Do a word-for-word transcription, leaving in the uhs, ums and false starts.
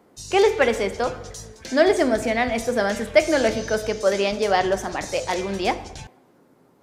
¿Qué les parece esto? ¿No les emocionan estos avances tecnológicos que podrían llevarlos a Marte algún día?